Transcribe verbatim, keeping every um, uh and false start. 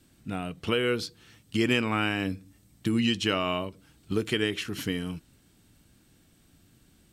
Now, players, get in line, do your job, look at extra film.